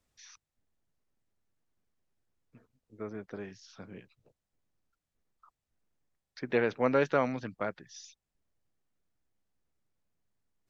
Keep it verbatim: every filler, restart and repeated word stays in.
Dos de tres, a ver. Si te respondo a esta, vamos empates.